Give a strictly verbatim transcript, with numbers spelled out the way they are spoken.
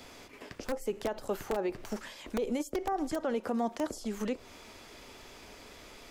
Je crois que c'est quatre fois avec Pou. Mais n'hésitez pas à me dire dans les commentaires si vous voulez